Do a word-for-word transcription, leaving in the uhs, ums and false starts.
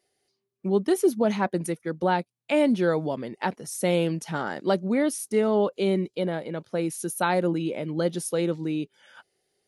Well, this is what happens if you're Black and you're a woman at the same time. Like, we're still in in a in a place societally and legislatively